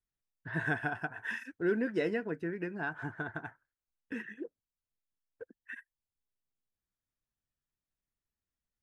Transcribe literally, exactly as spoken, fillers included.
Đuối nước dễ nhất mà chưa biết đứng hả?